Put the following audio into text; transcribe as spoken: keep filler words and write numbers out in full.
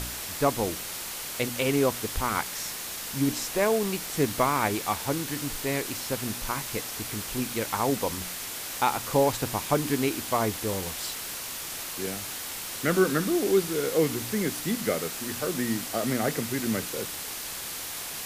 double in any of the packs, you would still need to buy one hundred thirty-seven packets to complete your album at a cost of one hundred eighty-five dollars. Yeah. Remember, remember what was the, oh, the thing is Steve got us. We hardly, I mean, I completed my set.